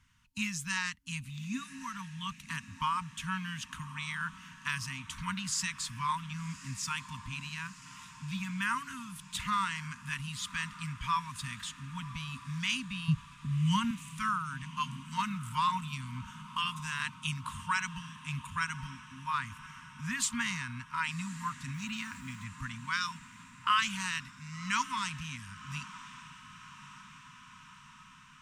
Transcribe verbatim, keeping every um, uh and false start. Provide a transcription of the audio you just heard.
is that if you were to look at Bob Turner's career as a twenty-six volume encyclopedia, the amount of time that he spent in politics would be maybe one third of one volume of that incredible, incredible life. This man I knew worked in media, knew did pretty well. I had no idea the